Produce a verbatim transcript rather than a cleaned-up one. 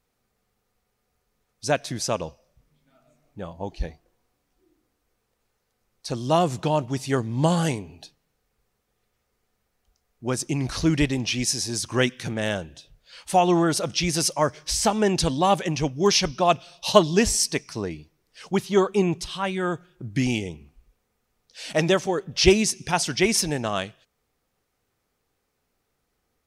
Is that too subtle? No, okay. To love God with your mind was included in Jesus' great command. Followers of Jesus are summoned to love and to worship God holistically with your entire being. And therefore, Pastor Jason and I